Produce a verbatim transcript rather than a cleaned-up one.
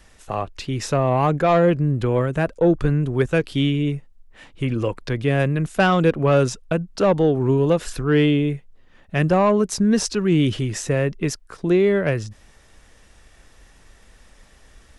Thought he saw a garden door that opened with a key. He looked again and found it was a double rule of three. And all its mystery, he said, is clear as